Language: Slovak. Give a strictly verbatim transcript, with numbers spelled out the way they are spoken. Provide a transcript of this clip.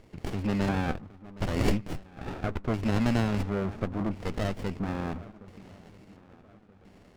To znamená, ak to znamená, že sa budú potácať na